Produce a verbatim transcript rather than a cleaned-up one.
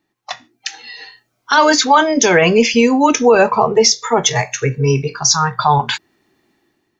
I was wondering if you would work on this project with me because I can't